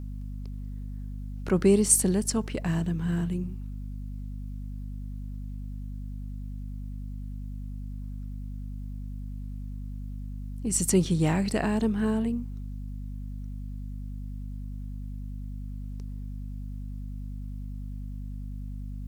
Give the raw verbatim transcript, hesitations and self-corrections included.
Probeer eens te letten op je ademhaling. Is het een gejaagde ademhaling?